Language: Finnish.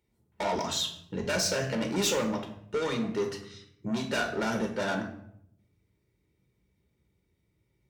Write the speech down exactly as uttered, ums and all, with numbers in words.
alas. Eli tässä ehkä ne isoimmat pointit, mitä lähdetään